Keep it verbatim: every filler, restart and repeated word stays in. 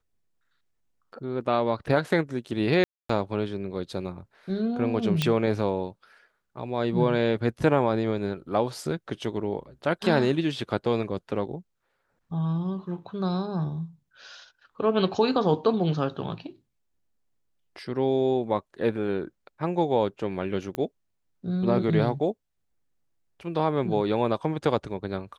그, 나 막 대학생들끼리 해외 다 보내주는 거 있잖아. 그런 거 좀 음, 지원해서 아마 음. 이번에 베트남 아니면은 라오스 그쪽으로 짧게 한 일, 이 주씩 갔다 오는 것 같더라고. 아, 그렇구나. 그러면 거기 가서 어떤 봉사활동하게? 주로 막 애들 한국어 좀 알려주고 문화 음, 음, 교류하고 좀 더 하면 뭐 음. 영어나 컴퓨터 같은 거 그냥